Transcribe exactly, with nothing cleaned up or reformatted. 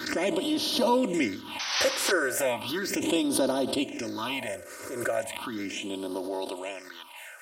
right? But you showed me pictures of, here's the things that I take delight in, in God's creation and in the world around me.